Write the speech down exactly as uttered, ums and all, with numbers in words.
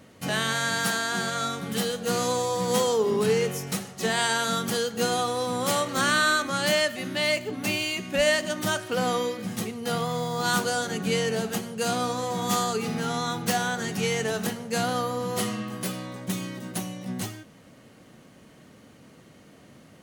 Time to go, it's time to go. Mama, if you make me pick up my clothes, you know I'm gonna get up and go. Oh, you know I'm gonna get up and go.